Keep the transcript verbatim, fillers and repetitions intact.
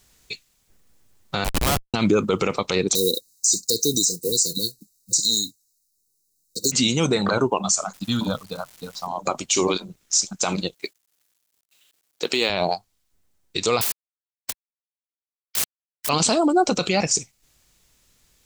Karena ngambil beberapa player cewek. Sipta tuh dicampurnya sama G I. Tapi G I-nya udah yang baru kalau nggak salah. Jadi udah udah, udah sama Papi Chulo dan semacamnya gitu. Tapi ya itulah. Kalau nggak salah yang menang tetap Yares sih.